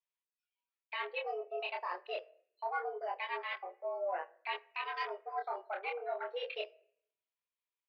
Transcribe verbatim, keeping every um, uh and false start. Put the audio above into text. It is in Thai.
การที่มึงพิมพ์เอกสารผิดเพราะว่ามึงเบื่อการทำงานของกูอ่ะการการทำงานของกูส่งผลให้มึงลงวันที่ผิด